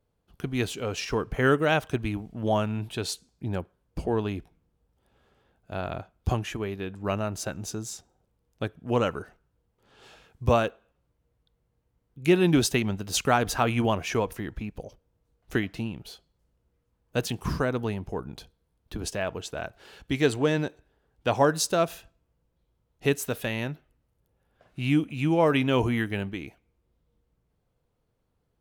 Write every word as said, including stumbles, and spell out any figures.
Could be a, a short paragraph. Could be one just, you know, poorly uh, punctuated run-on sentences. Like, whatever. But get into a statement that describes how you want to show up for your people, for your teams. That's incredibly important to establish that. Because when the hard stuff hits the fan, you you already know who you're going to be.